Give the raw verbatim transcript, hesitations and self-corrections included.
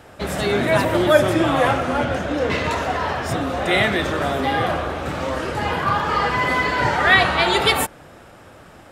So you guys want to play too? We have some damage around here. All right, and you can.